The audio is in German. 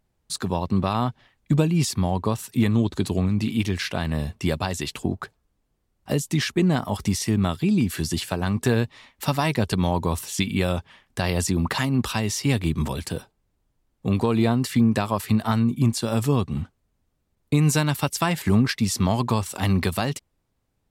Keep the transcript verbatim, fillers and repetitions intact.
geworden war, überließ Morgoth ihr notgedrungen die Edelsteine, die er bei sich trug. Als die Spinne auch die Silmarilli für sich verlangte, verweigerte Morgoth sie ihr, da er sie um keinen Preis hergeben wollte. Ungoliant fing daraufhin an, ihn zu erwürgen. In seiner Verzweiflung stieß Morgoth einen gewaltigen